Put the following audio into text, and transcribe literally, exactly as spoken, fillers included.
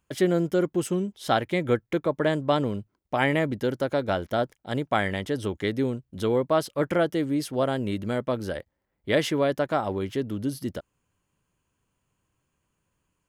चे नंतर पुसून, सारकें घट्ट कपड्यांत बांदून, पाळण्या भितर ताका घालतात आनी पाळण्याचे झोके दिवन, जवळपास अठरा ते वीस वरां न्हीद मेळपाक जाय. ह्या शिवाय ताका आवयचें दूदच दितात.